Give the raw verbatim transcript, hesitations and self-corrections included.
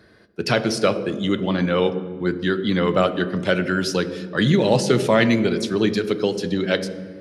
The type of stuff that you would want to know with your, you know, about your competitors. Like, are you also finding that it's really difficult to do X?